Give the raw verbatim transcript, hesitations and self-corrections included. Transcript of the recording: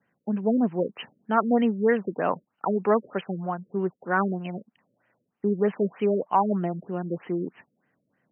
and one of which, not many years ago, I broke for someone who was drowning in it. See, this will seal all men to undeceive.